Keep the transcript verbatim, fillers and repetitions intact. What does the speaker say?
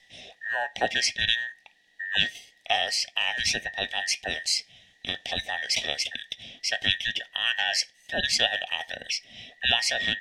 You're participating with us on the Circuit Python Sports, your Python Explorers Week. So thank you to us, thirty-seven authors. We also hit